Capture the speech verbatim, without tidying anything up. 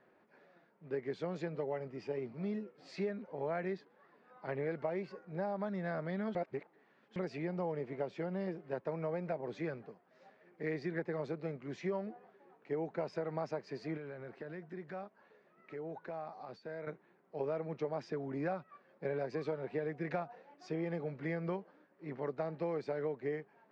de que son ciento cuarenta y seis mil cien hogares a nivel país, nada más ni nada menos, recibiendo bonificaciones de hasta un noventa por ciento. Es decir, que este concepto de inclusión, que busca hacer más accesible la energía eléctrica, que busca hacer o dar mucho más seguridad en el acceso a energía eléctrica, se viene cumpliendo y por tanto es algo que